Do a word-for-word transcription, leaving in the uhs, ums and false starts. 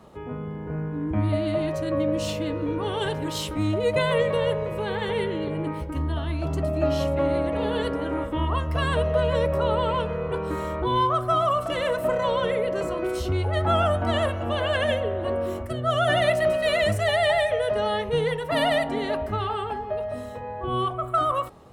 Mitten im Schimmer der spiegelnden Wellen gleitet wie Schwere der wankende Kahn. Auch auf der Freude sanft schimmernden Wellen gleitet die Seele dahin, wer dir kann.